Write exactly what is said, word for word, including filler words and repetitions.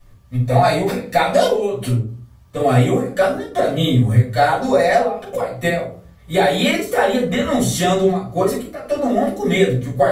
Então aí o recado é outro. Então aí o recado não é para mim, o recado é lá para o quartel. E aí ele estaria denunciando uma coisa que está todo mundo com medo, que o quartel